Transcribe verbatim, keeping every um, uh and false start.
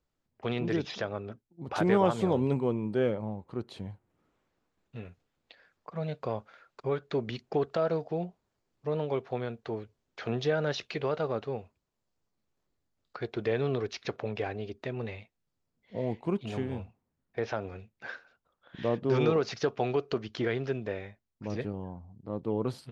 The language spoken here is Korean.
본인들이 근데 주장하는 뭐 바대로 증명할 수는 하면. 없는 건데, 어, 그렇지. 음. 그러니까 그걸 또 믿고 따르고 그러는 걸 보면 또 존재하나 싶기도 하다가도 그게 또 내 눈으로 직접 본 게 아니기 때문에 어, 그렇지. 이놈의 세상은 나도, 눈으로 직접 본 것도 믿기가 힘든데, 그지? 맞아. 나도 어렸을